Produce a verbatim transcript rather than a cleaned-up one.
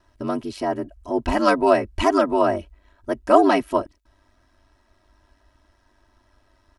The monkey shouted, "Oh, peddler boy, peddler boy, let go my foot."